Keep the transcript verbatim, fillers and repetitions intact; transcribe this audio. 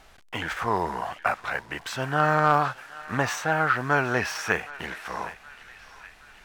Il faut, après bip sonore, message me laisser, il faut.